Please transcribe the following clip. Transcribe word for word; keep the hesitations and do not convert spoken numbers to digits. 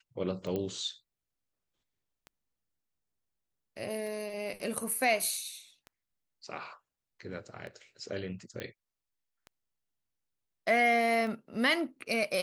ولا الطاووس؟ آه الخفاش. صح. كده تعادل. اسألي انت طيب. آه من آه